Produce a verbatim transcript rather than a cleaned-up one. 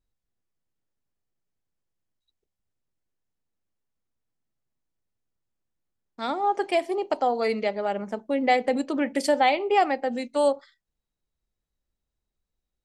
हाँ तो कैसे नहीं पता होगा इंडिया के बारे में, सबको इंडिया, तभी तो ब्रिटिशर्स आए इंडिया में, तभी तो।